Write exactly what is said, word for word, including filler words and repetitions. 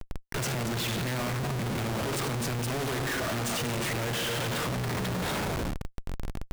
dass man sich mehr darauf konzentriert, als Thema Fleisch halt